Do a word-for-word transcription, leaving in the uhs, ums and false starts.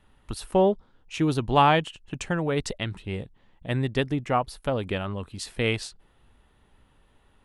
was full, she was obliged to turn away to empty it, and the deadly drops fell again on Loki's face.